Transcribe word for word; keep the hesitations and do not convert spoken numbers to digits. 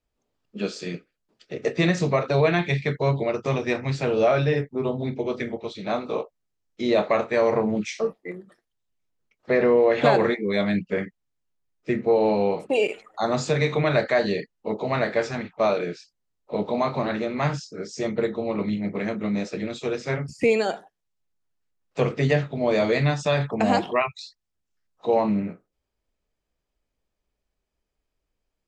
Yo sí. Eh, eh, Tiene su parte buena, que es que puedo comer todos los días muy saludable, duro muy poco tiempo cocinando y aparte ahorro mucho. Ok. Pero es Claro, aburrido, obviamente. Tipo, sí, a no ser que coma en la calle o coma en la casa de mis padres o coma con alguien más, eh, siempre como lo mismo. Por ejemplo, mi desayuno suele ser sí, no. tortillas como de avena, ¿sabes? Como Ajá. wraps con